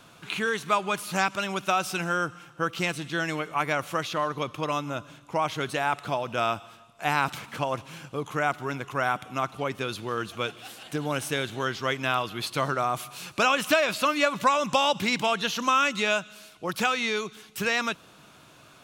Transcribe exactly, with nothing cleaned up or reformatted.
Curious about what's happening with us and her, her cancer journey. I got a fresh article I put on the Crossroads app called, uh, app called, oh crap, we're in the crap. Not quite those words, but didn't want to say those words right now as we start off. But I'll just tell you, if some of you have a problem with bald people, I'll just remind you or tell you, today I'm a